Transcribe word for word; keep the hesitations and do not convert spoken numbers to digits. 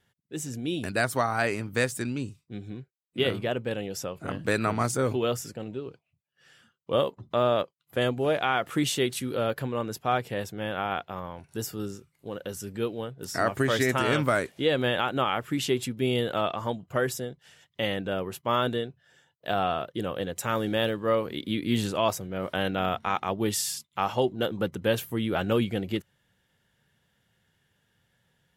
This is me. And that's why I invest in me. Mm-hmm. Yeah, you, know? you got to bet on yourself, man. I'm betting on myself. Who else is going to do it? Well, uh, Fanboy, I appreciate you uh, coming on this podcast, man. I um, This was one. It's a good one. This is I my appreciate first time. the invite. Yeah, man. I, no, I appreciate you being a, a humble person and uh, responding. Uh, you know, in a timely manner, bro. You, you're just awesome, man. And uh, I, I wish, I hope nothing but the best for you. I know you're gonna get